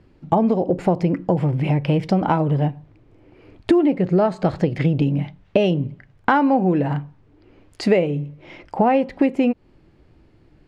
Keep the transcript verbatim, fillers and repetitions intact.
andere opvatting over werk heeft dan ouderen. Toen ik het las, dacht ik drie dingen. één. Amohula. twee. Quiet quitting.